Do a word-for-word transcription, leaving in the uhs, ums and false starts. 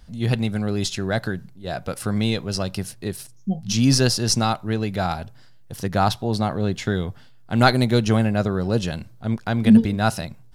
you hadn't even released your record yet. But for me, it was like, if, if Jesus is not really God, if the gospel is not really true, I'm not going to go join another religion. I'm, I'm going to mm-hmm. be nothing.